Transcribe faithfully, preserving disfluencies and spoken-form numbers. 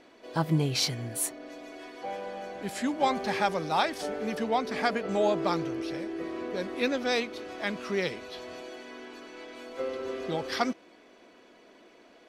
of nations. If you want to have a life, and if you want to have it more abundantly, then innovate and create. Your country